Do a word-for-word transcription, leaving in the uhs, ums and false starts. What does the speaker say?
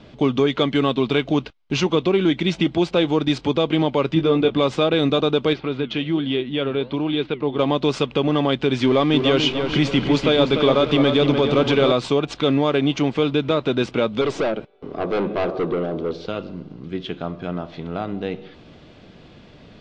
Locul doi campionatul trecut. Jucătorii lui Cristi Pustai vor disputa prima partidă în deplasare în data de paisprezece iulie, iar returul este programat o săptămână mai târziu la Mediaș. Cristi Pustai a declarat imediat după tragerea la sorți că nu are niciun fel de date despre adversar. Avem parte de un adversar, vicecampiona Finlandei.